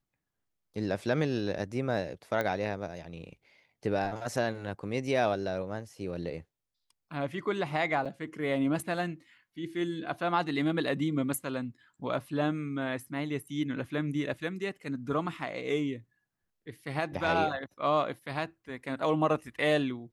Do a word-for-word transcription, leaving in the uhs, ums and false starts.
الافلام القديمه بتتفرج عليها بقى يعني، تبقى مثلا كوميديا ولا رومانسي ولا ايه؟ آه، في كل حاجة على فكرة، يعني مثلا في في أفلام عادل إمام القديمة مثلا، وأفلام آه، إسماعيل ياسين، والأفلام دي الأفلام ديت كانت دراما حقيقية. إفيهات دي بقى حقيقه. إف- اه إفيهات كانت أول مرة تتقال،